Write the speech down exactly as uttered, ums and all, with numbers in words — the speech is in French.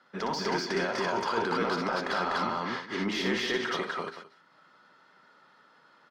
Dans ce théâtre auprès de Martha Graham et Michel Chekhov.